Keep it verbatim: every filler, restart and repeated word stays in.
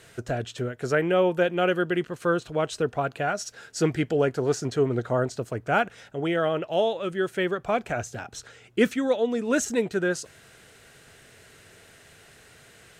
attached to it, because I know that not everybody prefers to watch their podcasts. Some people like to listen to them in the car and stuff like that. And we are on all of your favorite podcast apps. If you were only listening to this